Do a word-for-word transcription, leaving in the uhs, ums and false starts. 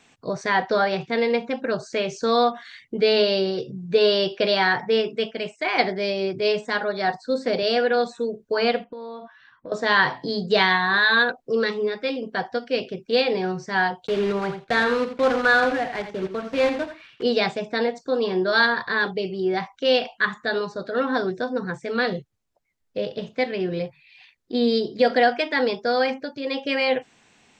O sea, todavía están en este proceso de, de crear, de, de crecer, de, de desarrollar su cerebro, su cuerpo. O sea, y ya imagínate el impacto que, que tiene, o sea, que no están formados al cien por ciento y ya se están exponiendo a, a bebidas que hasta nosotros los adultos nos hace mal. Eh, es terrible. Y yo creo que también todo esto tiene que ver